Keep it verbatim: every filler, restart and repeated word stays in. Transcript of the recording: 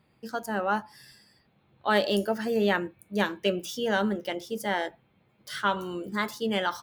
ที่เข้าใจว่าออยเองก็พยายามอย่างเต็มที่แล้วเหมือนกันที่จะทำหน้าที่ในละคร